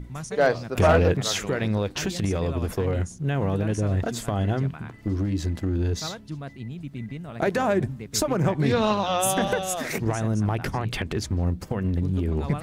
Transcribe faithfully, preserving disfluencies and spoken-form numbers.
Guys, the got it. Spreading electricity all over the floor. Now we're all gonna die. That's fine. I'm reason through this. I died. Someone help me. Rylan, my content is more important than you.